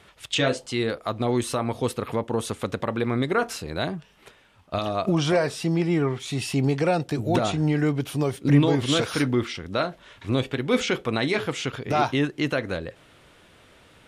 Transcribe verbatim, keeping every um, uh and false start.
в части одного из самых острых вопросов, это проблема миграции, да? Уже ассимилировавшиеся иммигранты да. очень не любят вновь прибывших. Но вновь прибывших, да, вновь прибывших, понаехавших да. и, и, и так далее.